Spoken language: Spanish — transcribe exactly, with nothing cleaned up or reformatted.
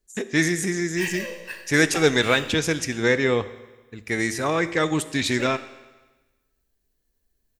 Sí, sí, sí, sí, sí, sí. Sí, de hecho, de mi rancho es el Silverio el que dice, ¡ay, qué agusticidad!